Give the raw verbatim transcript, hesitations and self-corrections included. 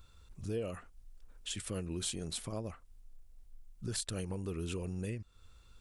There, she found Lucien's father, this time under his own name.